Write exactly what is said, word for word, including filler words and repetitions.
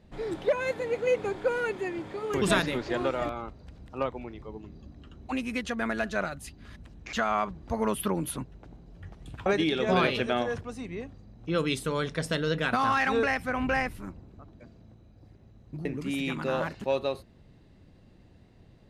Cosa di Clinton, cosa mi cosa? Scusate. Scusi, allora, allora comunico, comunico. Comunichi che abbiamo il lanciarazzi. C'ha poco lo stronzo. Avete Dillo, poi abbiamo esplosivi? Io ho visto il castello di carta. No, era un bluff, era un bluff. Ok. Sentito, foto.